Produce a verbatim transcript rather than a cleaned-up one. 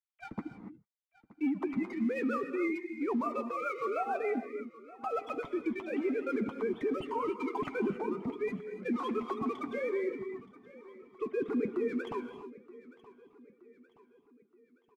Είπε ότι η ομάδα τώρα ρολάρει, αλλά φανταστείτε τι θα γίνει όταν υποστρέψει ένα σκόρ των είκοσι πέντε πόντων του Στιτ, ενώντας το πάνω στο χέρι. Το θέσαμε και μέσα.